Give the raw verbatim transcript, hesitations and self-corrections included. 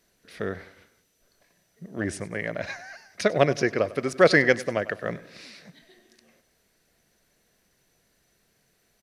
for recently, and I don't want to take it off, but it's brushing against the microphone.